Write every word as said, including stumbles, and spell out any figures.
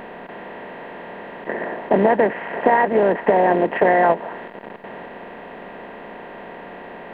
Another fabulous day on the trail.